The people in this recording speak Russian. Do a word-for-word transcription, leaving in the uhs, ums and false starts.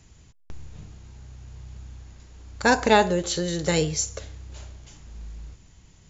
как радуется дзюдоист